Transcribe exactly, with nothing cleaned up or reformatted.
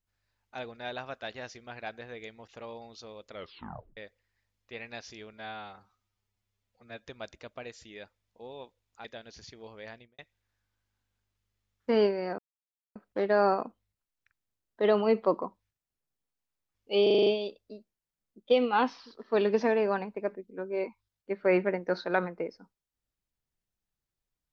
alguna de las batallas así más grandes de Game of Thrones o otra que tienen así una, una temática parecida. O ahorita no sé si vos ves anime. Sí, veo, pero, pero muy poco. Eh, ¿y qué más fue lo que se agregó en este capítulo que, que fue diferente o solamente eso?